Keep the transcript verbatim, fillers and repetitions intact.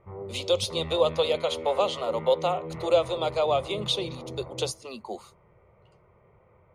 Widocznie była to jakaś poważna robota, która wymagała większej liczby uczestników.